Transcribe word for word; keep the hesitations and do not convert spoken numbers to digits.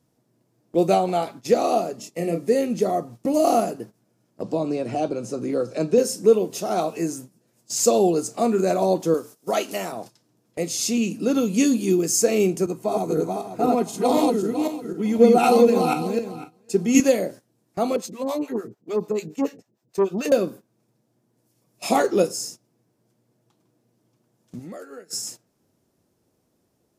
Wilt thou not judge and avenge our blood upon the inhabitants of the earth? And this little child, is soul is under that altar right now. And she, little Yu-Yu, is saying to the Father, how much longer will you allow them to be there? How much longer will they get to live heartless, murderous,